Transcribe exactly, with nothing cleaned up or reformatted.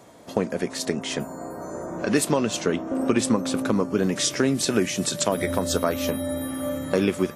point of extinction. At this monastery, Buddhist monks have come up with an extreme solution to tiger conservation. They live with